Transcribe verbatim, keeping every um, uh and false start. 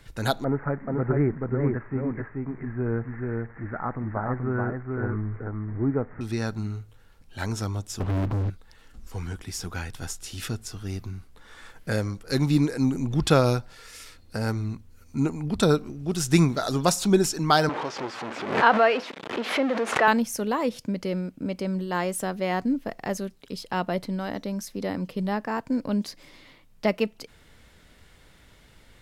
dann hat man es halt man überdreht. Halt überdreht. So, deswegen, deswegen diese, diese, diese Art und Weise, Weise ähm, ähm, ruhiger zu werden, langsamer zu reden, womöglich sogar etwas tiefer zu reden. Ähm, irgendwie ein, ein guter, ähm, ein guter, gutes Ding, also was zumindest in meinem Kosmos funktioniert. Aber ich, ich finde das gar nicht so leicht mit dem, mit dem leiser werden. Also ich arbeite neuerdings wieder im Kindergarten und da gibt